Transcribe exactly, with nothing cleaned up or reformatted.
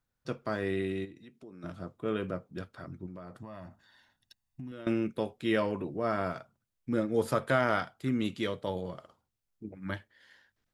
จะไปญี่ปุ่นนะครับก็เลยแบบอยากถามคุณบาสว่าเมืองโตเกียวหรือว่าเมืองโอซาก้าที่มีเกียวโตอ่ะงงไหม